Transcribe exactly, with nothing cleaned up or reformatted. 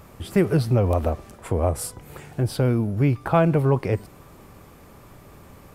There is no other for us. And so we kind of look at